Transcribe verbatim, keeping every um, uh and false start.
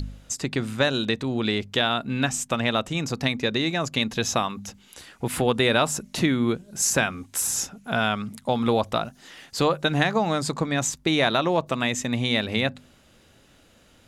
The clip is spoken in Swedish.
tycker väldigt olika nästan hela tiden, så tänkte jag det är ganska intressant att få deras two cents um, om låtar. Så den här gången så kommer jag spela låtarna i sin helhet